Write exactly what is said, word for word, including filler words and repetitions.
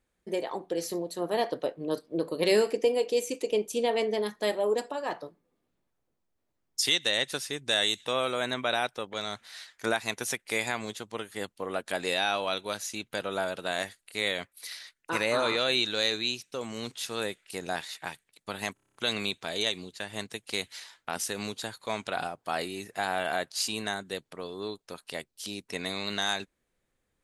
vender a un precio mucho más barato. Pa- No, no creo que tenga que decirte que en China venden hasta herraduras para gato. Sí, de hecho, sí, de ahí todo lo venden barato. Bueno, que la gente se queja mucho porque por la calidad o algo así, pero la verdad es que creo yo Ajá. y lo he visto mucho de que las, aquí, por ejemplo, en mi país hay mucha gente que hace muchas compras a país, a, a China de productos que aquí tienen una